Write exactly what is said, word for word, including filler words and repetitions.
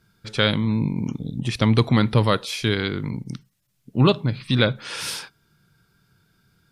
Chciałem gdzieś tam dokumentować ulotne chwile